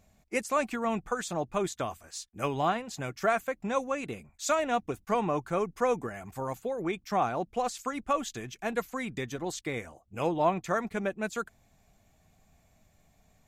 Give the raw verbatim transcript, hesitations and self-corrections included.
It's like your own personal post office. No lines, no traffic, no waiting. Sign up with promo code PROGRAM for a four-week trial plus free postage and a free digital scale. No long-term commitments or...